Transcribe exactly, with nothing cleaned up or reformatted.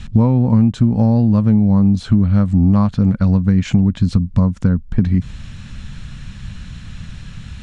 Woe unto all loving ones who have not an elevation which is above their pity.